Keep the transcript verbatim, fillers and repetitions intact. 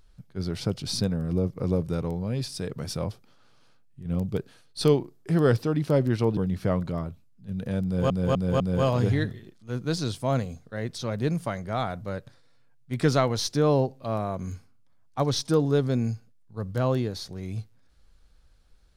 because they're such a sinner. I love I love that old one. I used to say it myself, you know. But so here we are, thirty-five years old, and you found God. And and the, well, and the, well, and the, well, the, well the, here this is funny, right? So I didn't find God, but because I was still um, I was still living rebelliously.